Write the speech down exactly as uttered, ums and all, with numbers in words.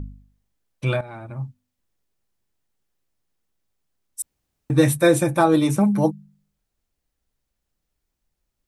Claro. Este se estabiliza un poco.